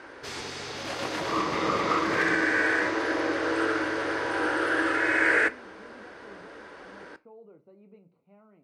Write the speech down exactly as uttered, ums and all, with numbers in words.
Shoulders that you've been carrying.